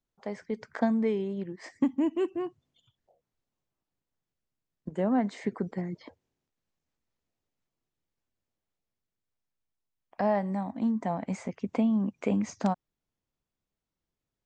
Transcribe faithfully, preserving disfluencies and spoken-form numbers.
Tá escrito Candeiros. Deu uma dificuldade. Ah, não, então, esse aqui tem, tem história.